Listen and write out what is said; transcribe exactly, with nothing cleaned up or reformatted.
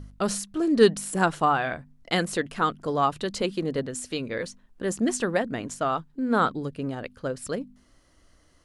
"A splendid sapphire," answered Count Galofta, taking it in his fingers, but as Mister Redmain saw, not looking at it closely.